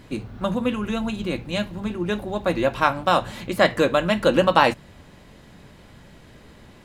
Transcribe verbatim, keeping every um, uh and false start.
มันพูดไม่รู้เรื่องว่าอีเด็กเนี้ยกูพูดไม่รู้เรื่องกูว่าไปเดี๋ยวจะพังเปล่าไอสัตว์เกิดมันแม่งเกิดเรื่องมาบ่าย